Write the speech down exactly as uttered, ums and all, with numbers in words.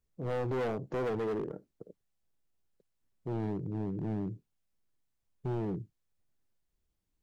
哦，对啊，都在那个里面。嗯嗯嗯嗯。